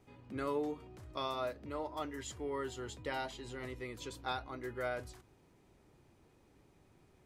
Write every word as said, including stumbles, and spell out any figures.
No, uh, no underscores or dashes or anything. It's just at undergrads.